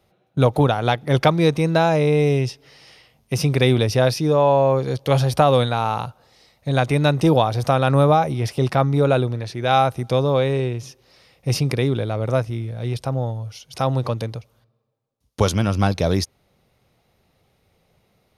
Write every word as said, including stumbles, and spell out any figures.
locura. La, el cambio de tienda es, es increíble. Si has sido, tú has estado en la, en la tienda antigua, has estado en la nueva, y es que el cambio, la luminosidad y todo es, es increíble, la verdad. Y ahí estamos, estamos muy contentos. Pues menos mal que habéis